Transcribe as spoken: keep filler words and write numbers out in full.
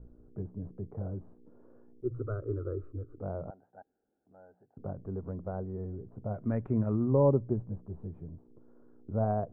business because it's about innovation, it's about understanding customers, it's about delivering value, it's about making a lot of business decisions that